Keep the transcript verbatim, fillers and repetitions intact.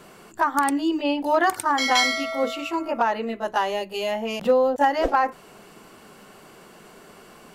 कहानी में गोरख खानदान की कोशिशों के बारे में बताया गया है जो सारे बात